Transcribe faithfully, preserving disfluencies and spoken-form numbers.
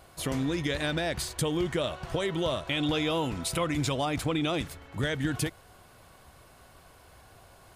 From Liga M X, Toluca, Puebla, and León starting July twenty-ninth. Grab your ticket.